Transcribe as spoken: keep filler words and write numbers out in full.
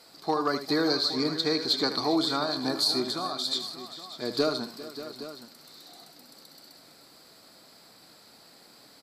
port right there, that's the intake. It's got the hose on it, and that's the exhaust. It doesn't.